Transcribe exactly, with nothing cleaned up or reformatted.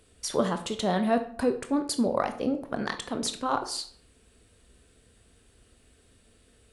This will have to turn her coat once more, I think, when that comes to pass.